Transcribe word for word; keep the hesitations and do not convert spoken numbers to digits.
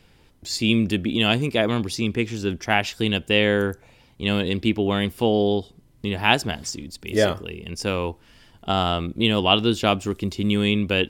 seemed to be, you know, I think I remember seeing pictures of trash cleanup there, you know, and people wearing full, you know, hazmat suits basically. Yeah. And so, um, you know, a lot of those jobs were continuing, but